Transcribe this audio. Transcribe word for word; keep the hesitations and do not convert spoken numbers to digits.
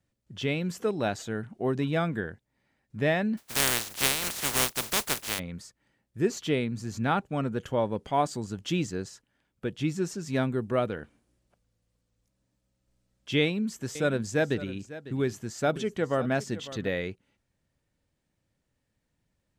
James the Lesser or the Younger. Then there is James who wrote the book of James. This James is not one of the twelve apostles of Jesus, but Jesus' younger brother. James, the son of Zebedee, who is the subject of our message today,